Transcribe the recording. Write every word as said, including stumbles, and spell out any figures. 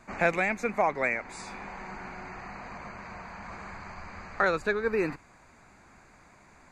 Headlamps and fog lamps. All right, let's take a look at the interior.